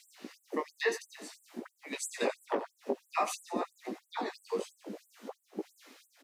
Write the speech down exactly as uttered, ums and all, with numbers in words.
From a distance, you can see that top spot I have pushed.